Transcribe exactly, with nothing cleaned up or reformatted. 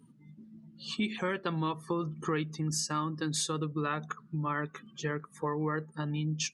He heard a muffled grating sound and saw the black mark jerk forward an inch